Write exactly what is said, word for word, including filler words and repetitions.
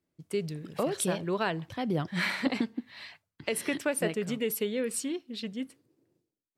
de faire okay. ça, l'oral. Très bien. Est-ce que toi, ça D'accord. te dit d'essayer aussi, Judith ?